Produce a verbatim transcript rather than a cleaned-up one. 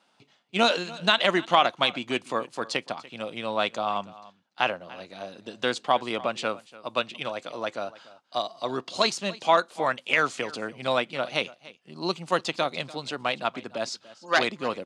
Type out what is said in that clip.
You know, not every product might be good for for TikTok. You know, you know, like um, I don't know, like uh, th there's probably a bunch of a bunch, you know, like a, like a, a a replacement part for an air filter. You know, like you know, hey, looking for a TikTok influencer might not be the best way to go there.